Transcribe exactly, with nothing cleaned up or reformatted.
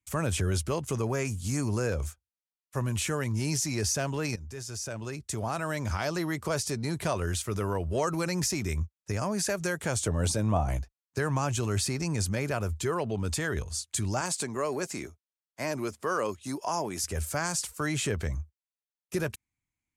Furniture is built for the way you live. From ensuring easy assembly and disassembly to honoring highly requested new colors for their award-winning seating, they always have their customers in mind. Their modular seating is made out of durable materials to last and grow with you. And with Burrow, you always get fast, free shipping. Get up